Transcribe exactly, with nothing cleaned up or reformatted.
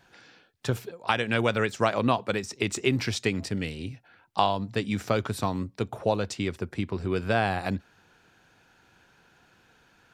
to I don't know whether it's right or not, but it's it's interesting to me um, that you focus on the quality of the people who are there. And